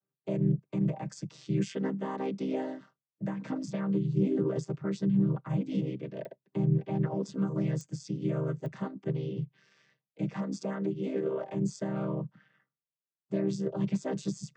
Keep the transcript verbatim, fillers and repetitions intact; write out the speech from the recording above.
in, in the execution of that idea, that comes down to you as the person who ideated it. And, and ultimately, as the C E O of the company, it comes down to you. And so there's, like I said, just this